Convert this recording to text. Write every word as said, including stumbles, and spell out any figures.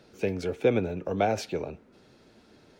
Things are feminine or masculine.